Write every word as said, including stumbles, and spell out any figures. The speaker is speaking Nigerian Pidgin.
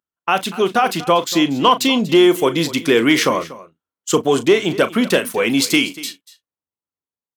Article thirty tok say nothing dey for dis declaration suppose dey interpreted for any state.